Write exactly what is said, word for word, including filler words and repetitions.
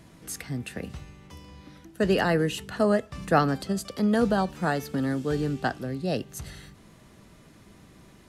its country. For the Irish poet, dramatist, and Nobel Prize winner William Butler Yeats,